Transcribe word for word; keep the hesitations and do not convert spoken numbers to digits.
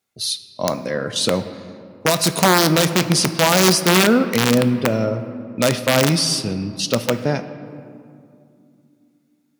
on there. So lots of cool knife making supplies there, and uh, knife vise and stuff like that.